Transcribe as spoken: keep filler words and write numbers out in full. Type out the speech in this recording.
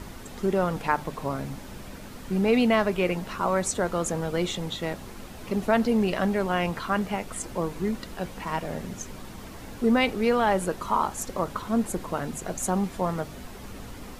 Pluto and Capricorn. You may be navigating power struggles in relationship, confronting the underlying context or root of patterns. We might realize the cost or consequence of some form of